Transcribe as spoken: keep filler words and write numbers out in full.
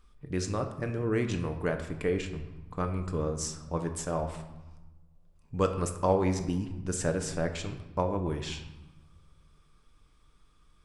It is not an original gratification coming to us of itself, but must always be the satisfaction of a wish.